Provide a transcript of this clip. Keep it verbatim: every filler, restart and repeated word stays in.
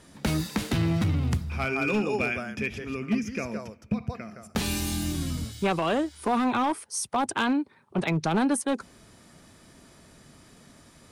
Hallo beim Technologie-Scout Podcast. Jawohl, Vorhang auf, Spot an und ein donnerndes Willkommen.